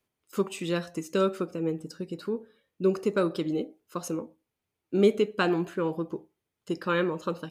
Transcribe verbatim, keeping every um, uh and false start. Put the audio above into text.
faut que tu gères tes stocks, faut que tu amènes tes trucs et tout. Donc, t'es pas au cabinet, forcément. Mais t'es pas non plus en repos. T'es quand même en train de faire